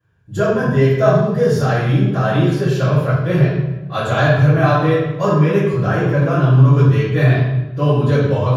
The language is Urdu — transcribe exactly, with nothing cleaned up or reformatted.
جب میں دیکھتا ہوں کہ زائرین تاریخ سے شغف رکھتے ہیں، عجائب گھر میں آتے اور میرے کھدائی کردہ نمونوں کو دیکھتے ہیں تو مجھے بہت